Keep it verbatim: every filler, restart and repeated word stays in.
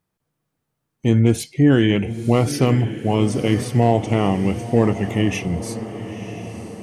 In this period, Wessem was a small town with fortifications.